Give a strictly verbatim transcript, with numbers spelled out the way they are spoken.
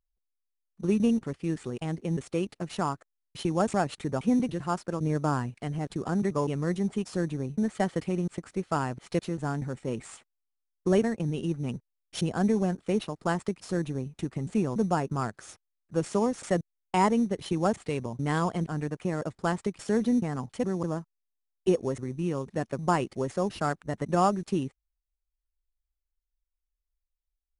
Bleeding profusely and in a state of shock, she was rushed to the Hindija hospital nearby and had to undergo emergency surgery necessitating sixty-five stitches on her face. Later in the evening, she underwent facial plastic surgery to conceal the bite marks, the source said, adding that she was stable now and under the care of plastic surgeon Anil Tibrewala. It was revealed that the bite was so sharp that the dog's teeth